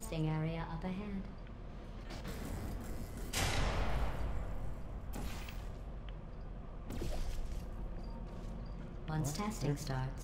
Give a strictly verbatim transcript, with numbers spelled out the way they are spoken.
Sting area up ahead. Once testing starts,